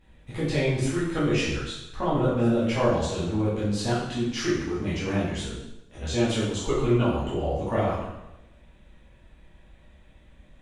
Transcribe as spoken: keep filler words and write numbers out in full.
It contained three commissioners, prominent men of Charleston who had been sent to treat with Major Anderson, and his answer was quickly known to all the crowd.